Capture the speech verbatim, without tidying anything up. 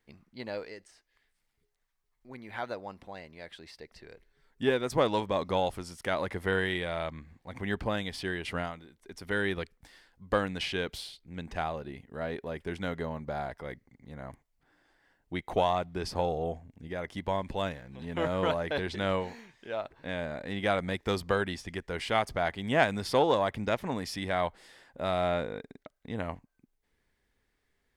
You know, it's when you have that one plan, you actually stick to it. Yeah, that's what I love about golf is it's got like a very um, like when you're playing a serious round, it's, it's a very like burn the ships mentality, right? Like there's no going back. Like, you know, we quad this hole, you got to keep on playing, you know, right. Like there's no yeah, yeah, and you got to make those birdies to get those shots back. And yeah, in the solo, I can definitely see how, uh, you know,